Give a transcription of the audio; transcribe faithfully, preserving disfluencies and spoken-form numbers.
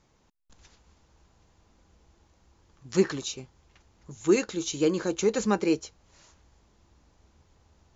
выключи выключи я не хочу это смотреть